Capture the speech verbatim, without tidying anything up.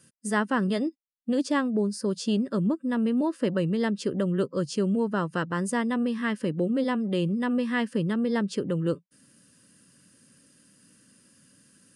Giá vàng nhẫn nữ trang bốn số chín ở mức năm mươi mốt phẩy bảy mươi lăm triệu đồng lượng ở chiều mua vào và bán ra năm mươi hai phẩy bốn mươi lăm đến năm mươi hai phẩy năm mươi lăm triệu đồng lượng.